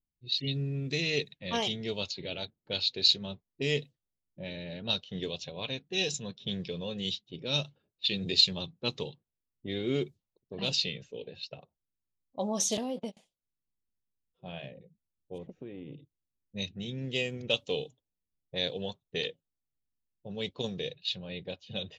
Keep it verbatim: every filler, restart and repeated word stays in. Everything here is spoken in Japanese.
地震で、えーはい。金魚鉢が落下してしまって、えーまあ、金魚鉢が割れて、その金魚のにひきが死んでしまったということがはい。真相でした。面白いです。はい。こう、つい、ね、人間だと、えー思って、思い込んでしまいがちなんで